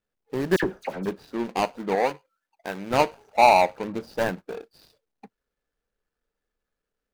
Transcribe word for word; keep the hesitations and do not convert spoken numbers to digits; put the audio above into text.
He did find it soon after dawn, and not far from the Santas.